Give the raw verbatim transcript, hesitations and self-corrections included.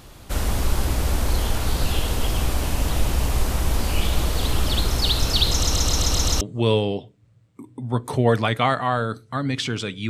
Will record, like our our our mixer is a U